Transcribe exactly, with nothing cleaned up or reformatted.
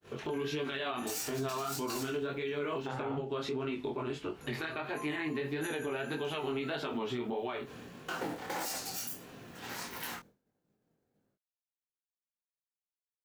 Pues conclusión que allá vamos. Venga, va, por lo menos ya que yo vamos a estar un poco así bonito con esto. Esta caja tiene la intención de recordarte cosas bonitas, pues sí, un poco guay.